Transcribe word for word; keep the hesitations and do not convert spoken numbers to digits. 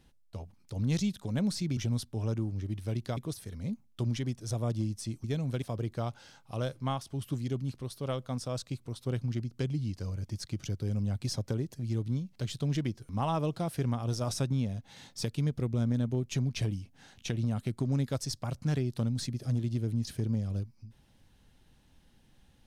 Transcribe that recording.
To, to měřítko nemusí být ženo z pohledu, může být veliká velikost firmy, to může být zavádějící, jenom veliká fabrika, ale má spoustu výrobních prostor, ale kancelářských prostorech může být pět lidí teoreticky, protože to je jenom nějaký satelit výrobní. Takže to může být malá, velká firma, ale zásadní je, s jakými problémy nebo čemu čelí. Čelí nějaké komunikaci s partnery, to nemusí být ani lidi vevnitř firmy, ale